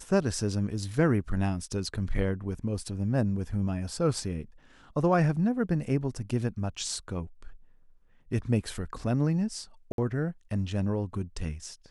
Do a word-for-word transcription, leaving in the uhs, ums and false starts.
Aestheticism is very pronounced as compared with most of the men with whom I associate, although I have never been able to give it much scope. It makes for cleanliness, order, and general good taste.